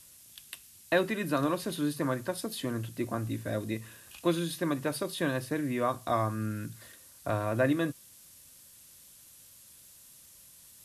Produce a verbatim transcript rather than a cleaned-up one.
e utilizzando lo stesso sistema di tassazione in tutti quanti i feudi. Questo sistema di tassazione serviva a, a, ad alimentare